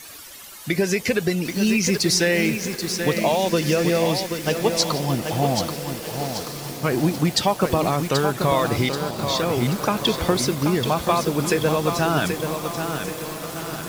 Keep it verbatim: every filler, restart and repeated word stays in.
Because it could have been because easy to, been say, easy to say with all the yo-yos, the like, yo what's going like, on? What's going on? Right, we, we talk about right, our third card here. Show, you got to persevere. My father would say that all the time.